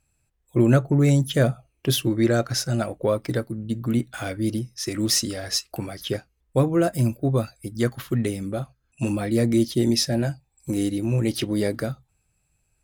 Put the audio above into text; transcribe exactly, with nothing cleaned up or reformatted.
Olunaku lw'enkya tusuubira akasana okwakira ku diguli abiri Selusiyasi ku makya, wabula enkuba ejja kufudemba mu malya g'ekyemisana ng'erimu ne kibuyaga